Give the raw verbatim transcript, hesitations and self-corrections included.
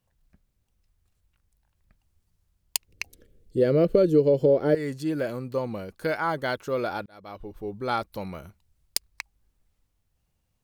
Yameƒe dzoxɔxɔ ayi dzi le ŋdɔ me ke agatrɔ le aɖabaƒoƒo blatɔ̃ me.